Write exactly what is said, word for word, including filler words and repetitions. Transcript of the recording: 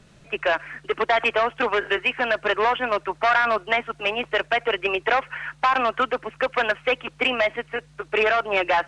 Депутатите остро възразиха на предложеното по-рано днес от министър Петър Димитров парното да поскъпва на всеки три месеца природния газ.